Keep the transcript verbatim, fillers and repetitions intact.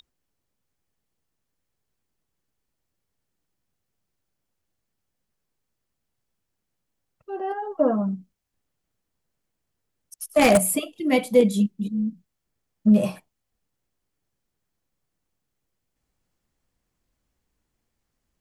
Caramba. É, sempre mete dedinho de... É.